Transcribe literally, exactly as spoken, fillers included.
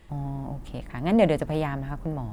อ๋อโอเคค่ะงั้นเดี๋ยวเดี๋ยวจะพยายามนะคะคุณหมอ